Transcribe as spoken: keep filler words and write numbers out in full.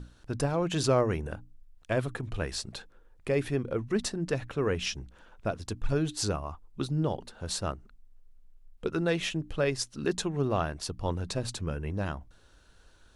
The Dowager Tsarina, ever complacent, gave him a written declaration that the deposed Tsar was not her son. But the nation placed little reliance upon her testimony now.